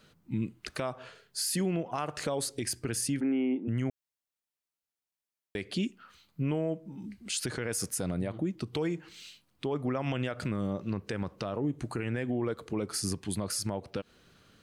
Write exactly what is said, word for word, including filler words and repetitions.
м- така силно артхаус, експресивни ню пеки, но ще се харесат се на някой. Та той, той е голям маняк на, на тема Таро и покрай него лека по лека се запознах с малката